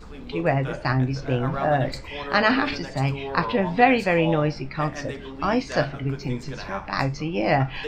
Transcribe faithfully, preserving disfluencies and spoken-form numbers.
where the sound is being heard. And I have to say, after a very, very noisy concert, I suffered with tinnitus for about a year.